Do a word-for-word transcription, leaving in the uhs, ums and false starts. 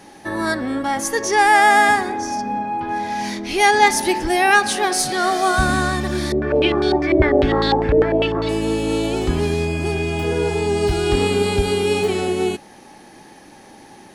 One bites the dust. Yeah, let's be clear, I'll trust no one. You did not break me.